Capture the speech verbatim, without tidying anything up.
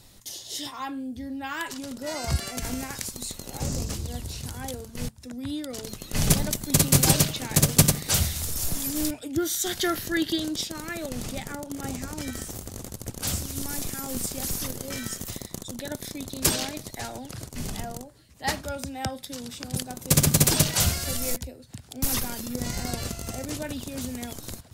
I'm, you're not your girl, and I'm not subscribing. You're a child. You're a three-year-old. Get a freaking life, child. You're such a freaking child. Get out of my house. This is my house. Yes, it is. So get a freaking life, L. L. That girl's an L too. She only got fifty severe kills. Oh my god, you're an L. Everybody here's an L.